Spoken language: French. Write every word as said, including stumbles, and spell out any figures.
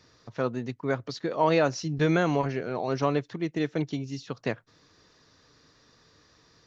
à faire des découvertes. Parce que, en regarde, si demain, moi, je- j'enlève tous les téléphones qui existent sur Terre,